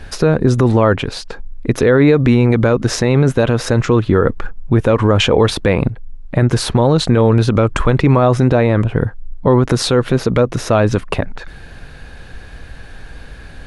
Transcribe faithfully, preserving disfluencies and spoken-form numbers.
is the largest, its area being about the same as that of Central Europe, without Russia or Spain, and the smallest known is about twenty miles in diameter, or with a surface about the size of Kent.